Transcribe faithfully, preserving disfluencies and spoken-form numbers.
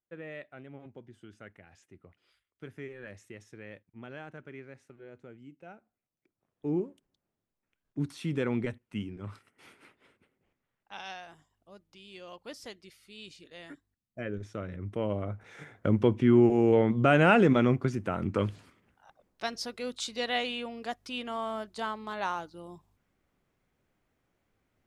Andiamo un po' più sul sarcastico. Preferiresti essere malata per il resto della tua vita o uccidere un gattino? Eh, oddio, questo è difficile. Eh, lo so, è un po', è un po' più banale, ma non così tanto. Penso che ucciderei un gattino già ammalato.